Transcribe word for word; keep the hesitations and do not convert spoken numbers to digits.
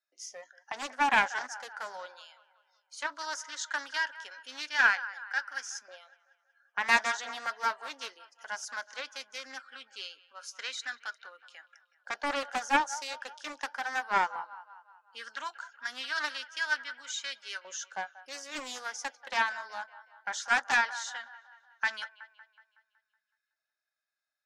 а не двора женской колонии. Все было слишком ярким и нереальным, как во сне. Она даже не могла выделить, рассмотреть отдельных людей во встречном потоке, который казался ей каким-то карнавалом. И вдруг на нее налетела бегущая девушка, извинилась, отпрянула, пошла дальше. Они